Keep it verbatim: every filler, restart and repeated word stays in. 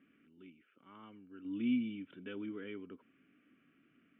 relief. I'm relieved that we were able to